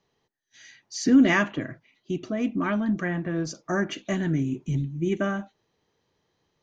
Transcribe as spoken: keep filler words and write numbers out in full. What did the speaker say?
Soon after, he played Marlon Brando's arch-enemy in Viva!